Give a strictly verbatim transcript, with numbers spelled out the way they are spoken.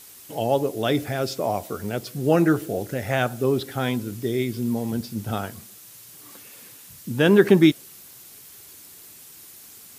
all that life has to offer. And that's wonderful to have those kinds of days and moments in time. Then there can be